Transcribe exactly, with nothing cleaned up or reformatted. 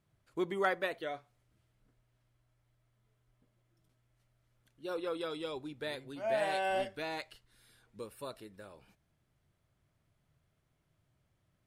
We'll be right back, y'all. Yo, yo, yo, yo, we back, we, we back. back, we back. But fuck it, though.